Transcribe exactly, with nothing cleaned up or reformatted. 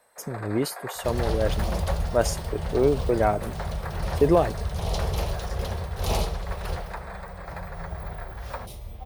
Невісту сьому лежного, вас секретую болярин. Сідлайте!